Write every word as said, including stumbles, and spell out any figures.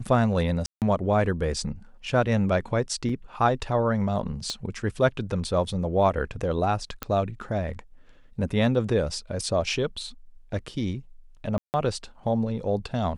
Finally, in a somewhat wider basin, shut in by quite steep, high-towering mountains, which reflected themselves in the water to their last cloudy crag, and at the end of this I saw ships, a quay, and a modest, homely old town.